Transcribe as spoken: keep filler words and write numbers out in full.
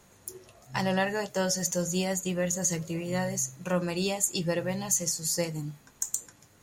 A lo largo de todos estos días diversas actividades, romerías y verbenas se suceden.